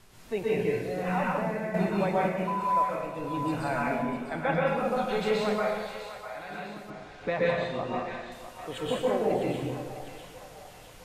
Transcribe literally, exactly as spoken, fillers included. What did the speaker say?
Think is, how bad do you white people need time? And better than the J J right. Better.